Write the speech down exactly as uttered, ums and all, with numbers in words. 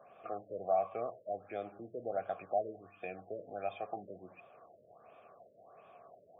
Conservato, è il più antico della capitale esistente nella sua composizione.